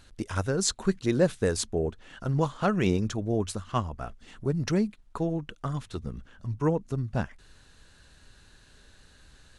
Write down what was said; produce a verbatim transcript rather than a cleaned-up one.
The others quickly left their sport and were hurrying towards the harbour when Drake called after them and brought them back.